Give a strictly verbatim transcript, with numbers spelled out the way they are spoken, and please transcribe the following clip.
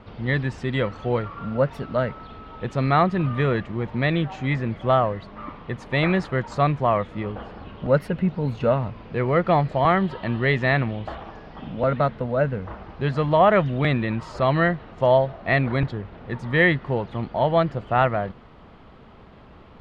near the city of Khoi. What's it like? It's a mountain village with many trees and flowers. It's famous for its sunflower fields. What's the people's job? They work on farms and raise animals. What about the weather? There's a lot of wind in summer, fall, and winter. It's very cold from Alban to Farvad.